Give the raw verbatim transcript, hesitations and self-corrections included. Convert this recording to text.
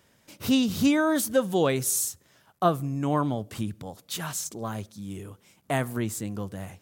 He hears the voice of normal people just like you every single day.